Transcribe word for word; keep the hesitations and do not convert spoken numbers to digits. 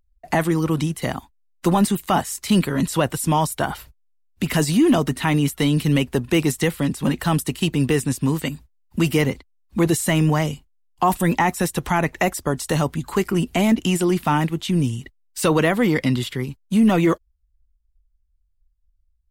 every little detail. The ones who fuss, tinker, and sweat the small stuff. Because you know the tiniest thing can make the biggest difference when it comes to keeping business moving. We get it. We're the same way. Offering access to product experts to help you quickly and easily find what you need. So whatever your industry, you know you're